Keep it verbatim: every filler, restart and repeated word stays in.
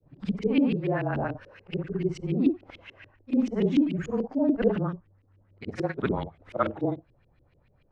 il y a quelques décennies, il s'agit du faucon pèlerin. Exactement, falcon